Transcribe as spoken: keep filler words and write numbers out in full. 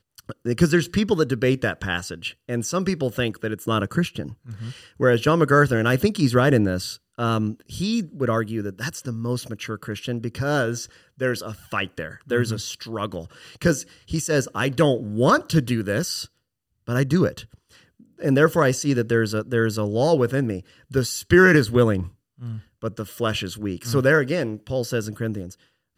because there's people that debate that passage, and some people think that it's not a Christian. Mm-hmm. Whereas John MacArthur, and I think he's right in this, um, he would argue that that's the most mature Christian because there's a fight there. There's mm-hmm. a struggle. Because he says, I don't want to do this, but I do it. And therefore I see that there's a there's a law within me. The spirit is willing, mm. but the flesh is weak. Mm. So there again, Paul says in Corinthians,